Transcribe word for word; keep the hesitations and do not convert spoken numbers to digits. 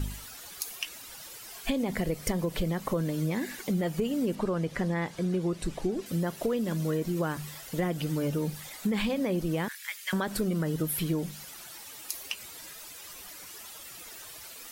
Hena ka rectangle kena kona inya na thiini kuronekana ni gutuku na kwina mweri wa rangi mweru na hena iria na matu ni mairu biu.